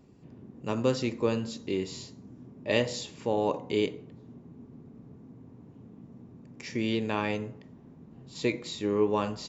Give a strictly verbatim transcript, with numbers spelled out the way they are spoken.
Number sequence is S four eight three nine six Zero one